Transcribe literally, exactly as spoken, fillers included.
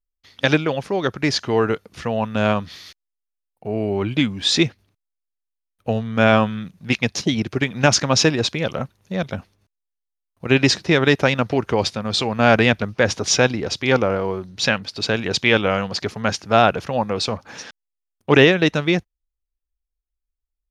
Eller lång fråga på Discord från eh, och Lucy. Om eh, vilken tid på dygn, när ska man sälja spelare egentligen? Och det diskuterar vi lite här innan podcasten och så. När är det egentligen bäst att sälja spelare och sämst att sälja spelare om man ska få mest värde från det och så. Och det är en liten vet